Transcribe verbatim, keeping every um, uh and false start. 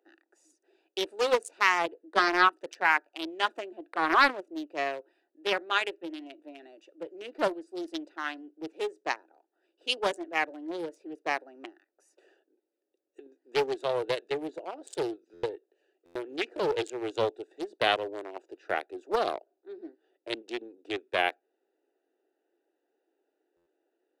Max. If Lewis had gone off the track and nothing had gone on with Nico, there might have been an advantage. But Nico was losing time with his battle. He wasn't battling Lewis, he was battling Max. There was all of that. There was also that, you know, Nico, as a result of his battle, went off the track as well, mm-hmm. and didn't give back